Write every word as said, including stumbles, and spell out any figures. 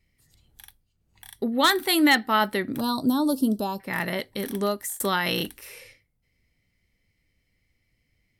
one thing that bothered, well, now looking back at it, it looks like